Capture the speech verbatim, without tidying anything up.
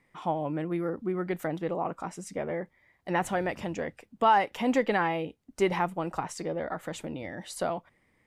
home, and we were we were good friends. We had a lot of classes together, and that's how I met Kendrick. But Kendrick and I did have one class together our freshman year. So